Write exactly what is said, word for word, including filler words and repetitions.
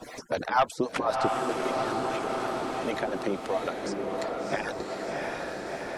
an absolute must if you're going to be handling any kind of paint products. And